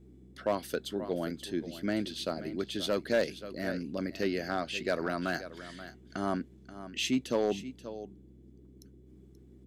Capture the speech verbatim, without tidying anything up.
profits were going to the Humane Society, which is okay. And let me tell you how she got around that. Um, she told